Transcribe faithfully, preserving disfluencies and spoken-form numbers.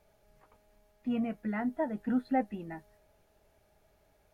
Tiene planta de cruz latina.